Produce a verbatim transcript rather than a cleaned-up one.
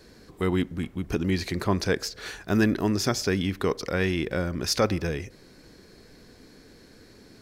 where we, we, we put the music in context. And then on the Saturday, you've got a, um, a study day.